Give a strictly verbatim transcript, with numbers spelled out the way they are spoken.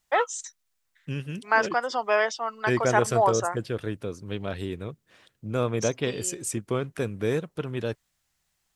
¿ves? Ujú. Más cuando son bebés son una Y cosa cuando son todos hermosa. cachorritos, me imagino. No, mira que sí, Sí. sí puedo entender, pero mira.